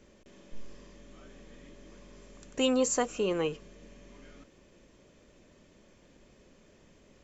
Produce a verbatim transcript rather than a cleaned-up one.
ты не с афиной